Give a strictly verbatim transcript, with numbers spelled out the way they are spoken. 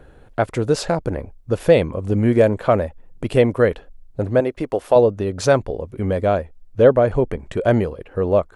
After this happening, the fame of the Mugen Kane became great, and many people followed the example of Umegaye, thereby hoping to emulate her luck.